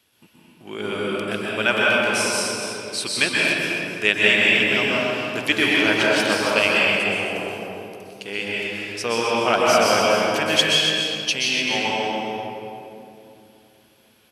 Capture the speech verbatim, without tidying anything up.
and whenever people submit their name and email, the video will actually start playing. Okay, so alright, so I finished changing all